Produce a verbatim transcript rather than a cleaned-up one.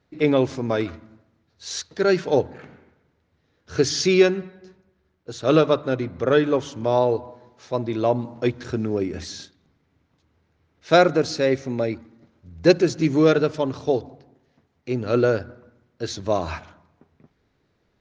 engel vir my, skryf op, geseënd is hulle wat na die bruilofsmaal van die lam uitgenooi is. Verder sê hy vir my, dit is die woorde van God, en hulle is waar.